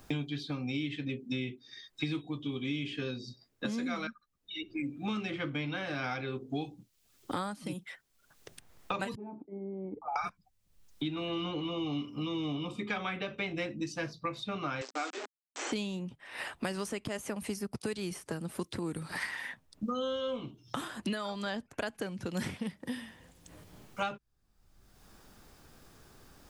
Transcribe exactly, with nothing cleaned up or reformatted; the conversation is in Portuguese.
nutricionistas, de, de fisiculturistas, essa uhum. galera que, que maneja bem, né, a área do corpo. Ah, sim. Mas... E não, não, não, não, não ficar mais dependente de certos profissionais, sabe? Sim, mas você quer ser um fisiculturista no futuro? Não! Não, não é pra tanto, né? Pra...